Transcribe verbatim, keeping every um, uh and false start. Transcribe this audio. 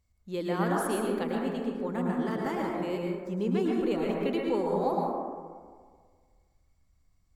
எல்லாரும் சேர்ந்து கடை வீதிக்கு போனா நல்லா தான் இருக்கு. இனிமே இப்படி அடிக்கடி போவோம்.